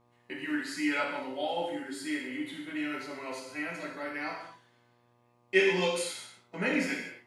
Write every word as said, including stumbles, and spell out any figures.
If you were to see it up on the wall, if you were to see it in a YouTube video in someone else's hands, like right now, it looks amazing.